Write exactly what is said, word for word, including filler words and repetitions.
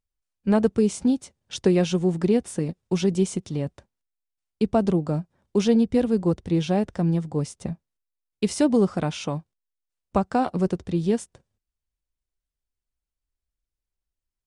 Надо пояснить, что я живу в Греции уже десять лет. И подруга уже не первый год приезжает ко мне в гости. И все было хорошо. Пока в этот приезд